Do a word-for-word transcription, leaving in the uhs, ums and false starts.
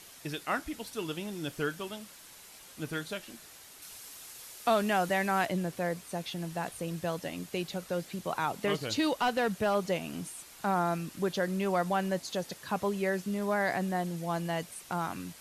Is it? Aren't people still living in the third building? In the third section? Oh, no, they're not in the third section of that same building. They took those people out. There's okay. two other buildings, um, which are newer. One that's just a couple years newer, and then one that's um,